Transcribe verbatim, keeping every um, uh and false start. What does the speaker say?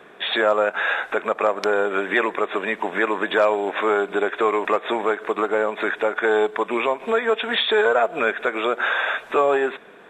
Ale tak naprawdę wielu pracowników, wielu wydziałów, dyrektorów placówek podlegających tak pod urząd, no i oczywiście radnych, także to jest